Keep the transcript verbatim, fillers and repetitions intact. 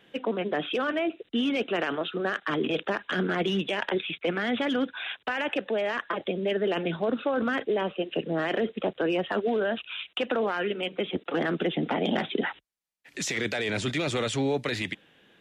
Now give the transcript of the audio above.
recomendaciones y declaramos una alerta amarilla al sistema de salud para que pueda atender de la mejor forma las enfermedades respiratorias agudas que probablemente se puedan presentar en la ciudad. Secretaria, en las últimas horas hubo precipitaciones